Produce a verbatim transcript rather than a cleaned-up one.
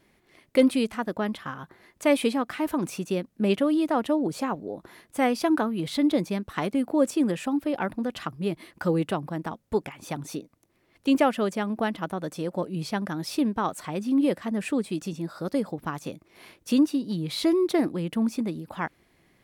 根据他的观察，在学校开放期间，每周一到周五下午，在香港与深圳间排队过境的双非儿童的场面可谓壮观到不敢相信。丁教授将观察到的结果与香港《信报》财经月刊的数据进行核对后发现，仅仅以深圳为中心的一块